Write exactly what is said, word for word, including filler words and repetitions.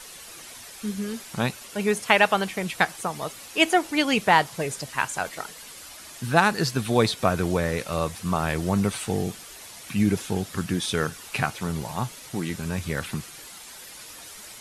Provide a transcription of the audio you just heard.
Mm-hmm. Right? Like he was tied up on the train tracks almost. It's a really bad place to pass out drunk. That is the voice, by the way, of my wonderful, beautiful producer, Catherine Law, who you're going to hear from